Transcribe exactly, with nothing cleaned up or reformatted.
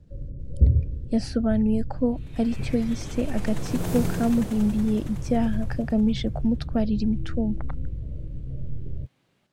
Yasobanuye ko ari cyo yise agatsiko kamuhimbiye ibyaha kagamije kumutwarira imitungo.